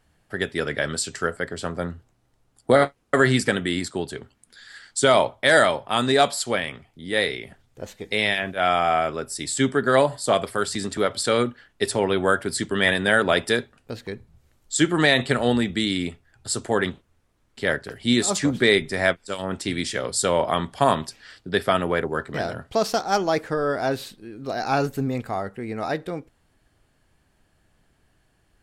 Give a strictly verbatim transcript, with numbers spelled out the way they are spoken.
forget the other guy, Mister Terrific or something. Whoever he's going to be, he's cool too. So Arrow on the upswing, yay! That's good. And uh, let's see, Supergirl, saw the first season two episode. It totally worked with Superman in there. Liked it. That's good. Superman can only be a supporting character. He is too big to have his own T V show. So I'm pumped that they found a way to work him yeah. in there. Plus, I, I like her as as the main character. You know, I don't.